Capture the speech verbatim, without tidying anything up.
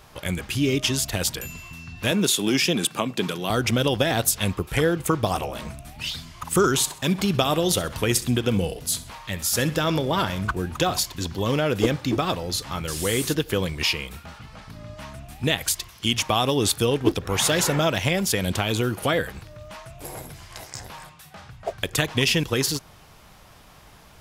and the pH is tested. Then the solution is pumped into large metal vats and prepared for bottling. First, empty bottles are placed into the molds and sent down the line where dust is blown out of the empty bottles on their way to the filling machine. Next, each bottle is filled with the precise amount of hand sanitizer required. A technician places